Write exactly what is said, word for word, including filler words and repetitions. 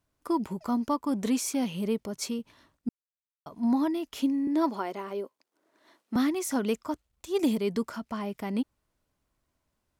को भूकम्पको दृश्य हेरेपछि म नै खिन्न भएर आयो। मानिसहरूले कति धेरै दुःख पाएका नि!